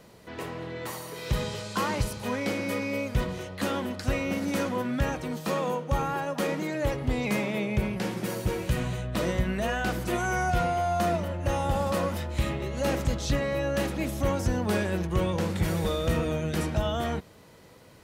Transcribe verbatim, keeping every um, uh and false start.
Ice queen, come clean, you were melting for a while when you let me in. And after all, love, you left a chair, left me frozen with broken words.